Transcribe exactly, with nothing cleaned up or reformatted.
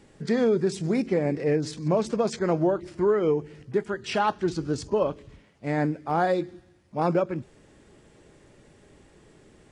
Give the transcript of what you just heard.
do this weekend is most of us are going to work through different chapters of this book, and I wound up in